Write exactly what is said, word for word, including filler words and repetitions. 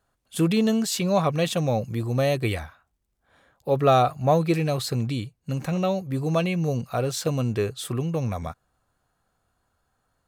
जुदि नों सिङाव हाबनाय समाव बिगुमाया गैया, अब्ला मावगिरिनाव सों दि नोंथांनाव बिगुमानि मुं आरो सोमोन्दो सुलुं दं नामा।